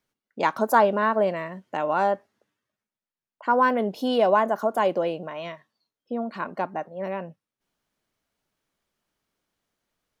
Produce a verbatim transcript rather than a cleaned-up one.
อยากเข้าใจมากเลยนะแต่ว่าถ้าว่านเป็นพี่อะว่านจะเข้าใจตัวเองไหมอะพี่ต้องถามกลับแบบนี้แล้วกัน